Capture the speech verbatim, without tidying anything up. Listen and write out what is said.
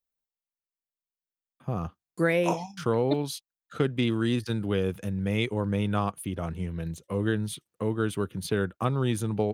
Huh. Gray. Oh. Trolls could be reasoned with and may or may not feed on humans. Ogres ogres were considered unreasonable